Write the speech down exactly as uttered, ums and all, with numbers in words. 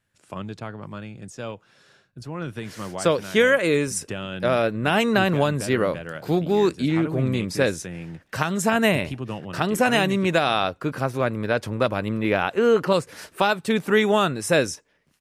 fun to talk about money. And so it's one of the things my wife so and I here is done. Uh, nine nine one zero 구구일공님 says 강산에 강산에 아닙니다. 그 가수가 아닙니다. 정답 아닙니다. Uh, close. five two three one says